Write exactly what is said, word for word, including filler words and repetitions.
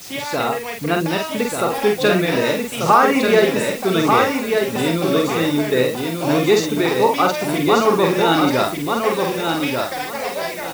ನನ್ನ Netflix subscription ಮೇಲೆ ಭಾರಿ ರಿಯಾಯಿತಿ ಸಿಕ್ತು ನನಗೆ. ಏನು ಯೋಚನೆ ಇಲ್ಲದೆ ನನಗೆ ಎಷ್ಟು ಬೇಕೋ ಅಷ್ಟು ಸಿನಿಮಾ ನೋಡಬಹುದು ನಾನೀಗ ಸಿನಿಮಾ ನೋಡಬಹುದು ನಾನೀಗ